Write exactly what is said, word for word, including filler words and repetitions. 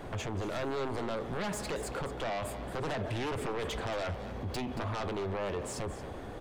mushrooms and onions, and the rest gets cooked off. Look at that beautiful rich color, deep mahogany red. It's so